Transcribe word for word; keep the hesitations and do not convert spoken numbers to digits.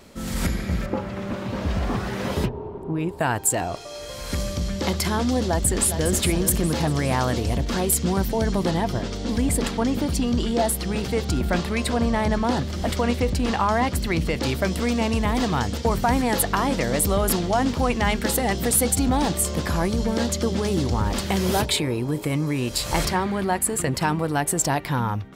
We thought so. At Tom Wood Lexus, those dreams can become reality at a price more affordable than ever. Lease a twenty fifteen E S three fifty from three hundred twenty-nine dollars a month, a twenty fifteen R X three fifty from three hundred ninety-nine dollars a month, or finance either as low as one point nine percent for sixty months. The car you want, the way you want, and luxury within reach at Tom Wood Lexus and Tom Wood Lexus dot com.